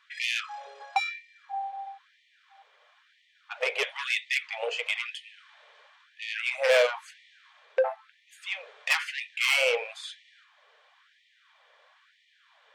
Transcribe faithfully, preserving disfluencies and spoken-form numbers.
They get really addicting once you get into them. You have a few different games